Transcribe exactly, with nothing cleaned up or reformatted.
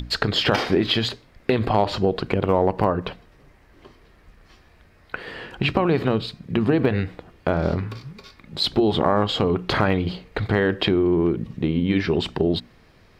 it's constructed, it's just impossible to get it all apart. As you probably have noticed, the ribbon um, spools are also tiny compared to the usual spools.